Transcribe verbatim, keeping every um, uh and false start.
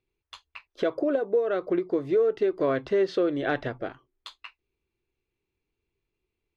Chakula bora kuliko vyote kwa Wateso ni atapa.